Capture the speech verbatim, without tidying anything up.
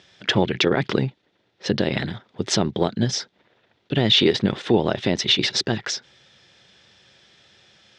I told her directly, said Diana, with some bluntness, but as she is no fool, I fancy she suspects.